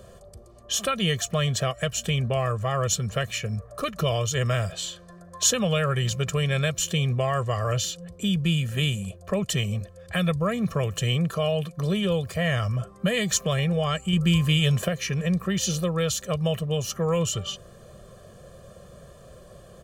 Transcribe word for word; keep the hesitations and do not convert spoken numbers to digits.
Study explains how Epstein-Barr virus infection could cause M S. Similarities between an Epstein-Barr virus, E B V, protein and a brain protein called glial cam may explain why E B V infection increases the risk of multiple sclerosis.